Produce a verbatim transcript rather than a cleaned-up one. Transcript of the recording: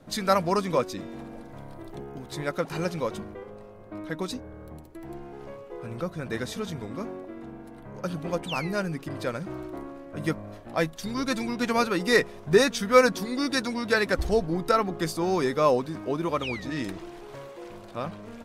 지금 나랑 멀어진 거 같지? 오, 지금 약간 달라진 거 같죠? 갈 거지? 아닌가? 그냥 내가 싫어진 건가? 아니 뭔가 좀 안내하는 느낌 있지 않아요? 이게 아니 둥글게 둥글게 좀 하지마. 이게 내 주변을 둥글게 둥글게 하니까 더 못 따라 먹겠어. 얘가 어디 어디로 가는 거지? 자